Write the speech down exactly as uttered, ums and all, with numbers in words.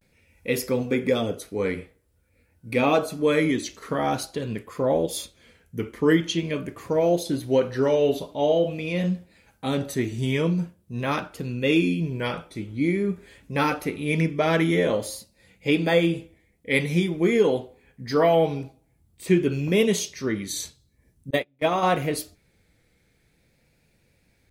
It's going to be God's way. God's way is Christ and the cross. The preaching of the cross is what draws all men unto Him, not to me, not to you, not to anybody else. He may and He will draw them to the ministries that God has